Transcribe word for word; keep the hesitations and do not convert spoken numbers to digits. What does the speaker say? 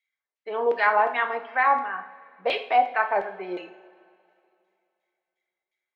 Tem um lugar lá, minha mãe que vai amar, bem perto da casa dele.